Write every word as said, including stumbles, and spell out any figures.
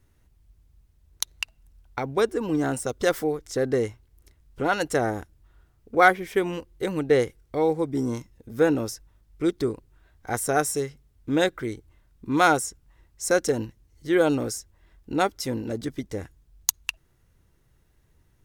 Abɔdze mu nyansapɛfo kyerɛ dɛ planet a wɔahwehwɛ mu ehu dɛ ɔwɔ hɔ bi nye Venus, Pluto, Asase, Mercury, Mars, Saturn, Uranus, Neptune na Jupiter.